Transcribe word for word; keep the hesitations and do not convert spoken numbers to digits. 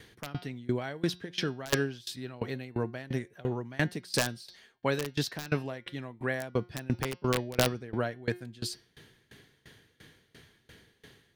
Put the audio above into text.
prompting you. I always picture writers, you know, in a romantic a romantic sense, where they just kind of like, you know, grab a pen and paper or whatever they write with and just